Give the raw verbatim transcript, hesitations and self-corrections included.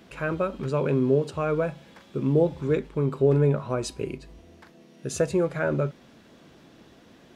Camber resulting in more tyre wear, but more grip when cornering at high speed. So setting your camber